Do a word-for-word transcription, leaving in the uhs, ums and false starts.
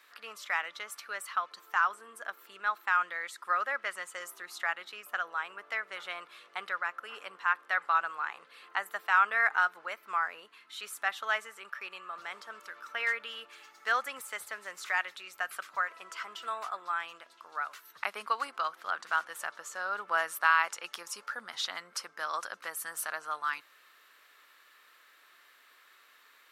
marketing strategist who has helped thousands of female founders grow their businesses through strategies that align with their vision and directly impact their bottom line. As the founder of With Mari, she specializes in creating momentum through clarity, building systems and strategies that support intentional, aligned growth. I think what we both loved about this episode was that it gives you permission to build a business that is aligned